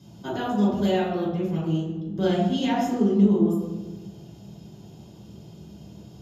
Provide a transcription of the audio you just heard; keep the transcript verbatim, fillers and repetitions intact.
thought that was gonna play out a little differently, but he absolutely knew it was